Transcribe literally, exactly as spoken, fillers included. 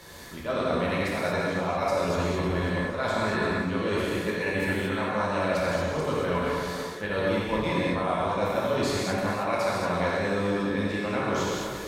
Y claro, también hay que estar atentos a la racha de los equipos que vienen por detrás. Yo creo que Tenerife y Girona puedan llegar hasta esos puestos, pero, pero tiempo tiene para poder hacerlo y si sacan una racha como la que ha tenido en Girona, pues